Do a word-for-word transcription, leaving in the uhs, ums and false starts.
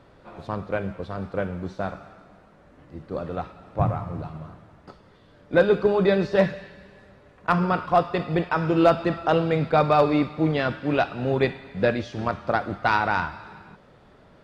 pesantren-pesantren besar itu adalah para ulama. Lalu kemudian Syekh Ahmad Khatib bin Abdul Latif Al-Minkabawi punya pula murid dari Sumatera Utara.